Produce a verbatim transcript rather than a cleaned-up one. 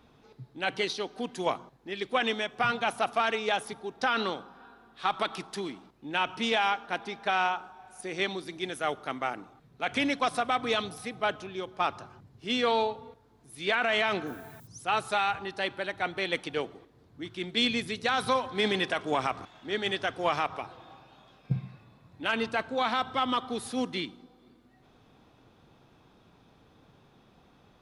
na kesho kutwa nilikuwa nimepanga safari ya siku tano hapa Kitui na pia katika sehemu zingine za Ukambani. Lakini kwa sababu ya msiba tuliopata, hiyo ziara yangu sasa nitaipeleka mbele kidogo. Wiki mbili zijazo mimi nitakuwa hapa. Mimi nitakuwa hapa. Na nitakuwa hapa makusudi